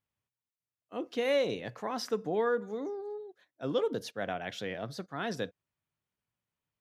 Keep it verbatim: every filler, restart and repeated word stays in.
Okay, across the board, woo, a little bit spread out actually. I'm surprised that